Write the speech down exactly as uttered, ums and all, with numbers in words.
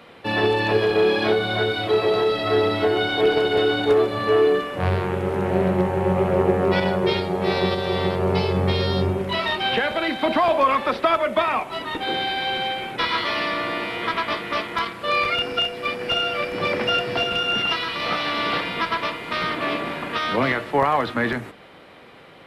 Japanese patrol boat off the starboard bow. We've only got four hours, Major.